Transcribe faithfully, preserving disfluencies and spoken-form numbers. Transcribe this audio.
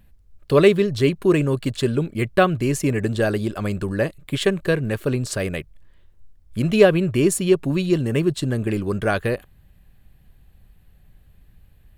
தொலைவில் ஜெய்ப்பூரை நோக்கிச் செல்லும் எட்டாம் தேசிய நெடுஞ்சாலையில் அமைந்துள்ள கிஷன்கர் நெஃபலின் சயனைட், இந்தியாவின் தேசிய புவியியல் நினைவுச்சின்னங்களில் ஒன்றாக